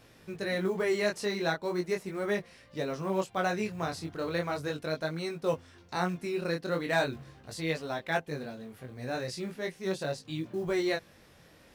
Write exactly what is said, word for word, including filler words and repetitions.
entre el V I H y la COVID diecinueve y a los nuevos paradigmas y problemas del tratamiento antirretroviral. Así es, la Cátedra de Enfermedades Infecciosas y V I H